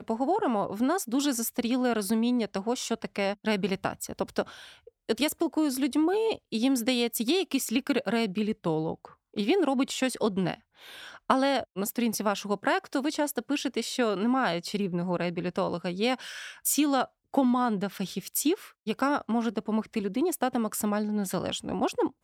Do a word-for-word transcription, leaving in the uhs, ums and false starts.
поговоримо, в нас дуже застаріле розуміння того, що таке реабілітація. Тобто, от я спілкуюся з людьми, і їм здається, є якийсь лікар-реабілітолог, і він робить щось одне. Але на сторінці вашого проєкту ви часто пишете, що немає чарівного реабілітолога, є ціла команда фахівців, яка може допомогти людині стати максимально незалежною. Можна